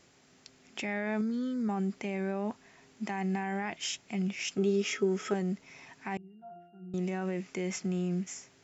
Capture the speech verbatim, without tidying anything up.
Jeremy Monteiro Danaraj and Lee Shu Fen are you not familiar with these names